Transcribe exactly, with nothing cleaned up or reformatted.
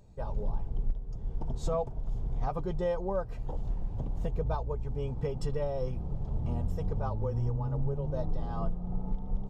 out why. So have a good day at work. Think about what you're being paid today and think about whether you want to whittle that down